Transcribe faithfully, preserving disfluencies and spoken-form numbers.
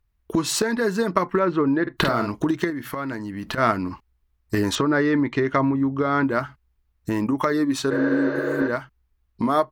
Ku ssente z'empapula zonna ettaano kuliko ebifaananyi bitaano. Ensona y'emikeeka mu Uganda, enduuka y'ebisero mu Uganda, maapu